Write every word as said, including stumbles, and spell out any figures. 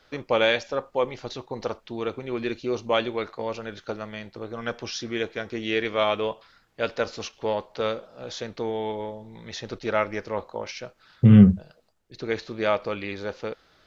in palestra, poi mi faccio contratture, quindi vuol dire che io sbaglio qualcosa nel riscaldamento, perché non è possibile che anche ieri vado e al terzo squat eh, sento- mi sento tirare dietro la coscia. Mm. Eh, visto che hai studiato all'I S E F.